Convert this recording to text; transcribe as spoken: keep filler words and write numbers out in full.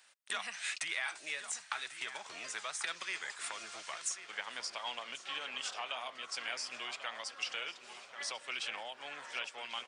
Ja, die ernten jetzt alle vier Wochen. Sebastian Brebeck von Wubatz. Wir haben jetzt dreihundert Mitglieder. Nicht alle haben jetzt im ersten Durchgang was bestellt. Ist auch völlig in Ordnung. Vielleicht wollen manche